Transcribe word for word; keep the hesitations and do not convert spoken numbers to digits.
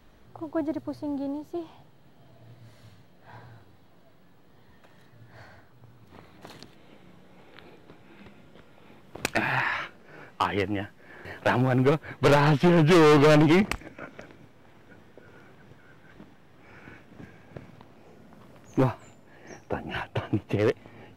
Kok gue jadi pusing gini sih? Ah, akhirnya ramuan gue berhasil juga nih. Wah, ternyata nih cewek